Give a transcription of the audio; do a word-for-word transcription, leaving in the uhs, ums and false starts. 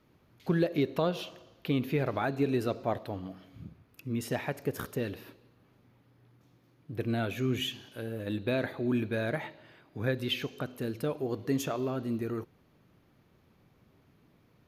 كل ايطاج كاين فيه ربعة ديال لي زابارطومون، المساحات كتختلف. درنا جوج البارح والبارح وهذه الشقه الثالثه، وغدا ان شاء الله غادي نديرو